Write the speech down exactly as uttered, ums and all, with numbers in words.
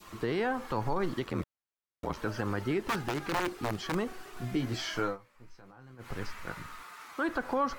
ідея того, яким можете взаємодіяти з деякими іншими, більш функціональними пристроями. Ну і також